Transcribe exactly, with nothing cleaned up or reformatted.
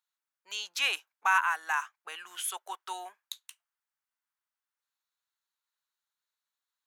Niger pa ààlà pẹ̀lú Sokoto.